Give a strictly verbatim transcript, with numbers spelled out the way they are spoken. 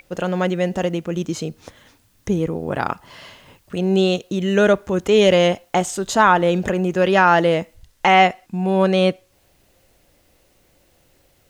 potranno mai diventare dei politici per ora. Quindi il loro potere è sociale, è imprenditoriale, è monetario.